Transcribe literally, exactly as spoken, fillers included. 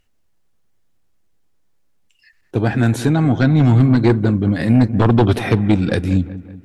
طب احنا نسينا مغني مهم جدا بما انك برضو بتحبي القديم.